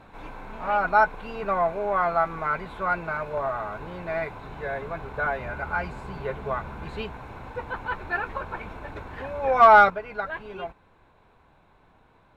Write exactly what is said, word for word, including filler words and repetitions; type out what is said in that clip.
啊，垃圾咯，我啊南嘛你选啊，哇，你呢是啊，阮就知啊，那 I C 啊，你看，你see？哇，俾你垃圾咯。